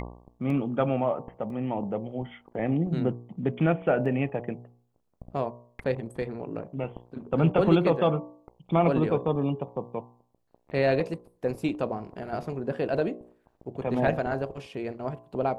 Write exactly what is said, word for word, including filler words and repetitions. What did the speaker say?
مين قدامه وقت، طب مين ما قدامهوش، فاهمني؟ امم بت... بتنسق دنيتك انت اه فاهم فاهم والله. بس. طب انت قول لي كلية كده، آثار، اشمعنى قول لي كلية قول لي آثار اللي انت اخترتها؟ هي جات لي التنسيق طبعا. انا اصلا كنت داخل ادبي وكنت مش عارف تمام. انا عايز اخش، يعني واحد كنت بلعب